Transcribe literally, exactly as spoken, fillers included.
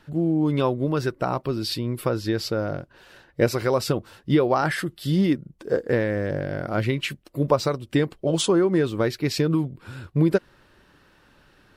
em algumas etapas, assim, fazer essa, essa relação. E eu acho que é, a gente, com o passar do tempo, ou sou eu mesmo, vai esquecendo muita